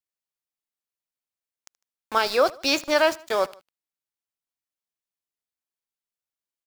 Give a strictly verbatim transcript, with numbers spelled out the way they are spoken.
Мое песня растет.